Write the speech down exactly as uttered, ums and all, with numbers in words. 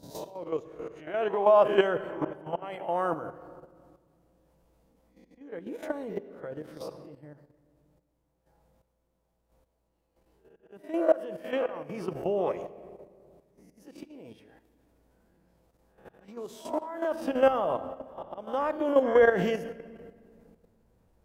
Paul goes, you had to go out there with my armor. Dude, are you trying to get credit for something here? The thing doesn't fit him. He's a boy. He's a teenager. He was smart enough to know, I'm not going to wear his